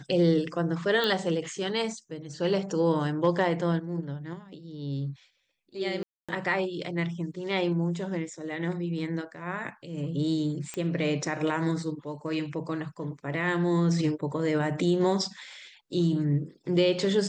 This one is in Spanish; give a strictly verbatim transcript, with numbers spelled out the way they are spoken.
El, cuando fueron las elecciones, Venezuela estuvo en boca de todo el mundo, ¿no? Y, y además acá hay, en Argentina hay muchos venezolanos viviendo acá eh, y siempre charlamos un poco y un poco nos comparamos y un poco debatimos. Y mm, de hecho yo